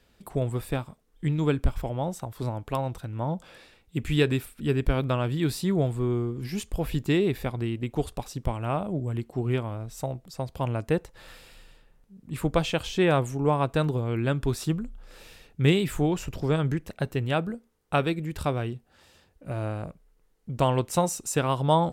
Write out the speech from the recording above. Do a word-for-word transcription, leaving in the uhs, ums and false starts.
où on veut faire une nouvelle performance en faisant un plan d'entraînement. Et puis il y a des, il y a des périodes dans la vie aussi où on veut juste profiter et faire des, des courses par-ci par-là, ou aller courir sans, sans se prendre la tête. Il ne faut pas chercher à vouloir atteindre l'impossible, mais il faut se trouver un but atteignable avec du travail. Euh, dans l'autre sens, c'est rarement